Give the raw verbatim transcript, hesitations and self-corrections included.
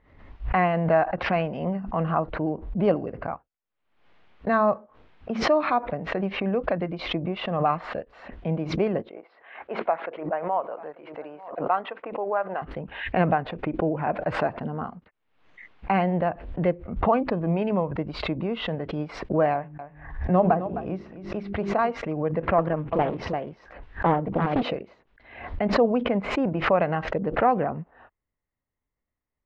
and uh, a training on how to deal with the cow. Now, it so happens that if you look at the distribution of assets in these villages, it's perfectly bimodal. That is, there is a bunch of people who have nothing and a bunch of people who have a certain amount. And uh, the point of the minimum of the distribution, that is where nobody is, is precisely where the program placed uh, the beneficiaries. And so we can see before and after the program